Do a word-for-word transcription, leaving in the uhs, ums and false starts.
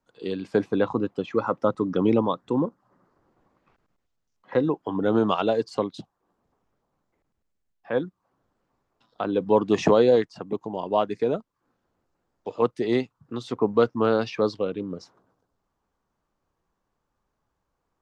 الفلفل ياخد التشويحه بتاعته الجميله مع التومه. حلو. قوم رامي معلقه صلصه. حلو. قلب برضو شويه يتسبكوا مع بعض كده، وحط ايه نص كوبايه ميه شويه صغيرين مثلا.